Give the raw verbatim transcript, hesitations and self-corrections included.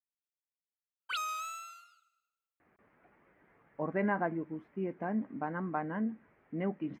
Ordenagailu guztietan, banan-banan, neuk instalatuta.